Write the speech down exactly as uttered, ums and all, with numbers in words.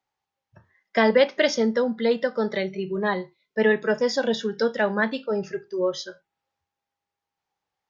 Calvet presentó un pleito contra el tribunal, pero el proceso resultó traumático e infructuoso.